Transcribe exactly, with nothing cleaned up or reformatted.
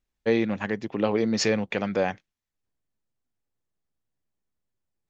باين والحاجات دي كلها، والام سان والكلام ده يعني.